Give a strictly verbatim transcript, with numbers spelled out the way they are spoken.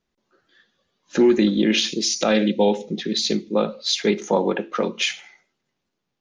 Through the years, his style evolved into a simpler, straightforward approach.